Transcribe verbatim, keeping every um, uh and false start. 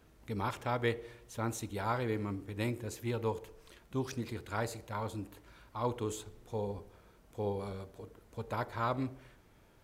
gemacht habe, zwanzig Jahre, wenn man bedenkt, dass wir dort durchschnittlich dreißigtausend Autos pro, pro, pro, pro Tag haben.